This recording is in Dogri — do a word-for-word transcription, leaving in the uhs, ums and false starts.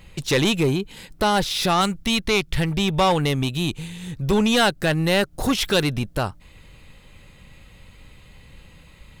चली गेई तां शांति ते ठंडी ब्हाऊ ने मिगी दुनिया कन्नै खुश करी दित्ता।